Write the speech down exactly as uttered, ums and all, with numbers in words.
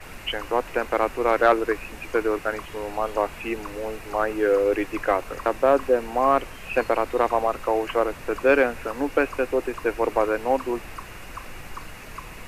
accentuat, temperatura real resimțită de organismul uman va fi mult mai uh, ridicată. Abia de marți, temperatura va marca o ușoară scădere, însă nu peste tot, este vorba de nodul